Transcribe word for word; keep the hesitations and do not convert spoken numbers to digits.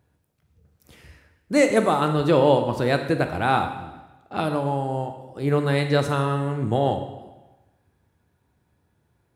でやっぱ案の定、まあ、そうやってたからあのいろんな演者さんも